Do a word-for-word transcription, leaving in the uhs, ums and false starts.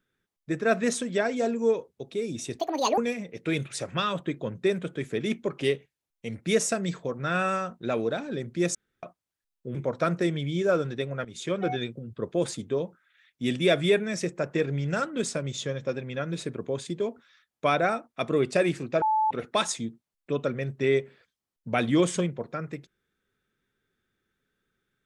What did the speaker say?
detrás de eso ya hay algo, ok, si estoy como día lunes, estoy entusiasmado, estoy contento, estoy feliz porque empieza mi jornada laboral, empieza un importante de mi vida donde tengo una misión, donde tengo un propósito, y el día viernes está terminando esa misión, está terminando ese propósito para aprovechar y disfrutar de otro espacio totalmente valioso, importante.